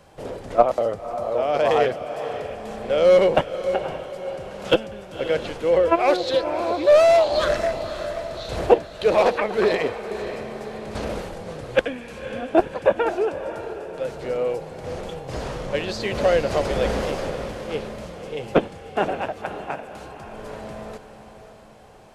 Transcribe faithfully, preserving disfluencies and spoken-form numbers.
Uh oh. Five. No. I got your door. Oh shit! No! Get off of me! Let go. I just see you trying to help me like. Eh, eh, eh.